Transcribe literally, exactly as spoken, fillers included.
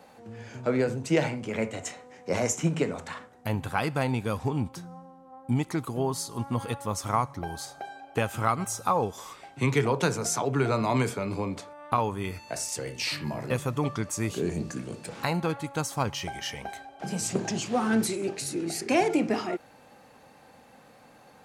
Habe ich aus dem Tierheim gerettet. Er heißt Hinkelotter. Ein dreibeiniger Hund. Mittelgroß und noch etwas ratlos. Der Franz auch. Hinkelotter ist ein saublöder Name für einen Hund. Auweh. Was soll ein Schmarrn. Er verdunkelt sich. Der Hinkelotter. Eindeutig das falsche Geschenk. Das ist wirklich wahnsinnig süß, gell, die Behaltung?